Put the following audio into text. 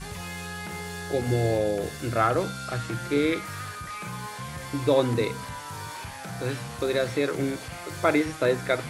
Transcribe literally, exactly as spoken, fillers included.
como raro, así que ¿dónde? Entonces podría ser un... París está descartado.